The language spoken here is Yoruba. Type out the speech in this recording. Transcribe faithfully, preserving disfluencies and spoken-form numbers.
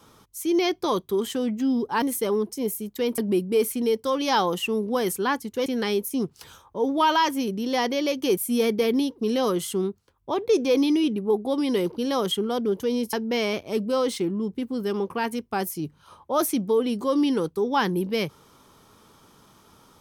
Sínétọ̀ tó ṣojú twenty seventeen sí twenty agbègbè senatorial Ọ̀ṣun West láti twenty nineteen, ó wá láti ìdílé Adeleke ti Ẹdẹ ní ìpínlẹ̀ Ọ̀ṣun. Ó díje nínú ìdìbò gómìnà ìpínlẹ̀ Ọ̀ṣun lọ́dún twenty twenty lábẹ́ ẹgbẹ́ òṣèlú People's Democratic Party, ó sì borí gómìnà tó wà níbẹ̀.